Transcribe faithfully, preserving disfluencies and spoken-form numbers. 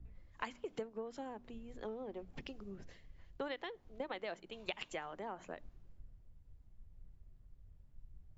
I think it's damn gross ah, please. Oh, damn freaking gross. No, that time then my dad was eating 鸭脚 then I was like